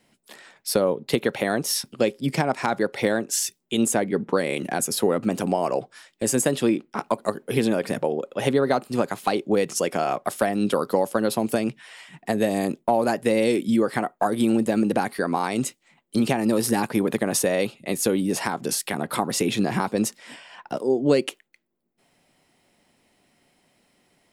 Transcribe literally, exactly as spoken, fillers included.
So take your parents, like you kind of have your parents inside your brain as a sort of mental model. It's essentially, uh, here's another example. Have you ever gotten into like a fight with like a, a friend or a girlfriend or something? And then all that day you are kind of arguing with them in the back of your mind and you kind of know exactly what they're going to say. And so you just have this kind of conversation that happens. Uh, like,